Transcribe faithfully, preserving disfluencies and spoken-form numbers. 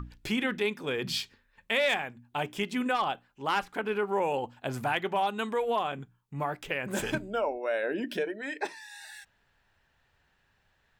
Peter Dinklage, and, I kid you not, last credited role as Vagabond number one, Mark Hansen. No way, are you kidding me?